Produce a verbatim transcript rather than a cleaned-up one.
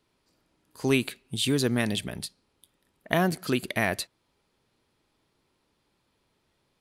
Click User Management and click Add.